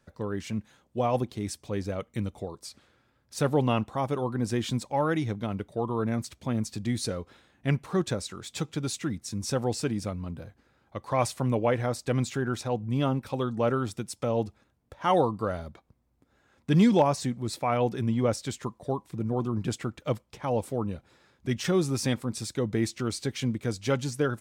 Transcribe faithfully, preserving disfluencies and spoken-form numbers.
declaration while the case plays out in the courts. Several nonprofit organizations already have gone to court or announced plans to do so, and protesters took to the streets in several cities on Monday. Across from the White House, demonstrators held neon-colored letters that spelled "Power Grab." The new lawsuit was filed in the U S District Court for the Northern District of California. They chose the San Francisco-based jurisdiction because judges there have